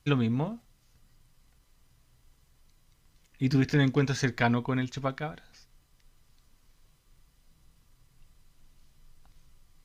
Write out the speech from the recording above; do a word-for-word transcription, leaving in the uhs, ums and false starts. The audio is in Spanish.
lo mismo. ¿Y tuviste un encuentro cercano con el chupacabras?